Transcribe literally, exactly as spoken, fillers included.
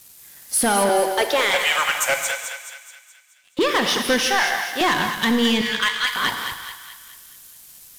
So, again... Have you ever been tempted? Yeah, for sure. Yeah. I mean, I... I, I